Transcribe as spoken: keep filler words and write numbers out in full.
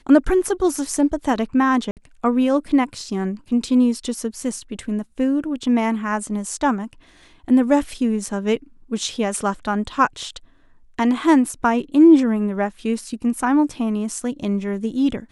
On the principles of sympathetic magic, a real connection continues to subsist between the food which a man has in his stomach and the refuse of it which he has left untouched, and hence by injuring the refuse you can simultaneously injure the eater.